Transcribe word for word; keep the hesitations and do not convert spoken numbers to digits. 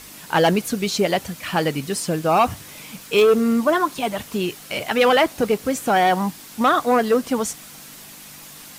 alla Mitsubishi Electric Halle di Düsseldorf. E um, volevamo chiederti, eh, abbiamo letto che questo è un, ma uno degli ultimi